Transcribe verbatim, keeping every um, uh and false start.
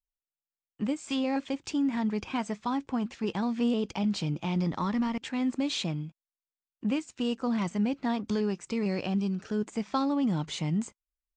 This Sierra fifteen hundred has a five point three liter V eight engine and an automatic transmission. This vehicle has a midnight blue exterior and includes the following options: